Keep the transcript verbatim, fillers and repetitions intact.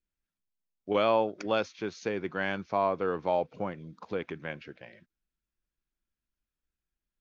Well, let's just say the grandfather of all point and click adventure game.